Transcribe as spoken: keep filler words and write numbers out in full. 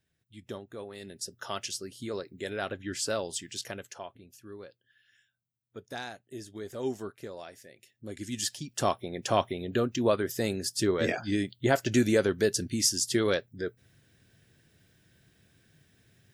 you don't go in and subconsciously heal it and get it out of your cells. You're just kind of talking through it. But that is with overkill, I think. Like if you just keep talking and talking and don't do other things to it, yeah. you you have to do the other bits and pieces to it. The